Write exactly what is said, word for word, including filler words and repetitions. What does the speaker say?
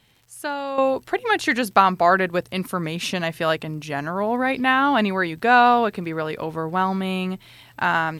So pretty much you're just bombarded with information, I feel like, in general right now. Anywhere you go, it can be really overwhelming. Um,